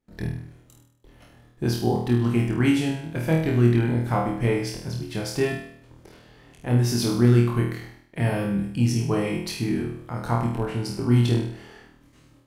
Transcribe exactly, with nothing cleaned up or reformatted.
This will duplicate the region, effectively doing a copy paste as we just did. And this is a really quick and easy way to uh, copy portions of the region